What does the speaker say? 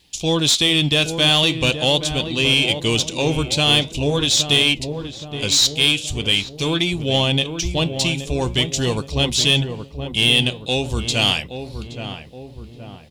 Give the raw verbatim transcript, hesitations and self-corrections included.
Florida State in Death Valley, but ultimately it goes to overtime. Florida State escapes with a thirty-one twenty-four victory over Clemson in overtime.